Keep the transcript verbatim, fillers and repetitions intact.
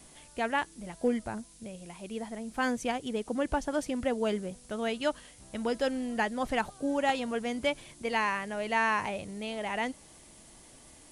que habla de la culpa, de las heridas de la infancia y de cómo el pasado siempre vuelve. Todo ello envuelto en la atmósfera oscura y envolvente de la novela eh, negra.